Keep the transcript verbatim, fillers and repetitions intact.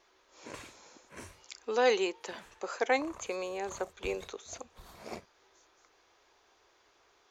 лолита похороните меня за плинтусом